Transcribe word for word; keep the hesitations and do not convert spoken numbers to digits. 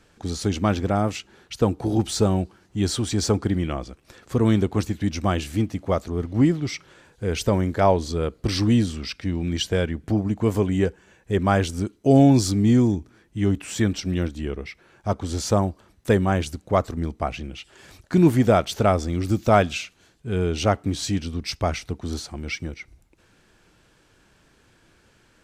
Acusações mais graves estão corrupção e associação criminosa. Foram ainda constituídos mais vinte e quatro arguidos. Estão em causa prejuízos que o Ministério Público avalia em mais de onze mil e oitocentos milhões de euros. A acusação tem mais de quatro mil páginas. Que novidades trazem os detalhes uh, já conhecidos do despacho de acusação, meus senhores?